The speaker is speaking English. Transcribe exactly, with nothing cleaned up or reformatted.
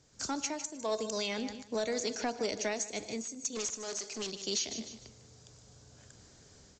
Contracts involving land, letters incorrectly addressed, and instantaneous modes of communication.